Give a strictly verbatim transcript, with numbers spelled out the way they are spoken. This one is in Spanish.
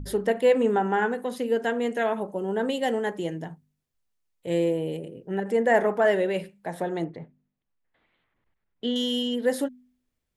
resulta que mi mamá me consiguió también trabajo con una amiga en una tienda, eh, una tienda de ropa de bebés, casualmente. Y resulta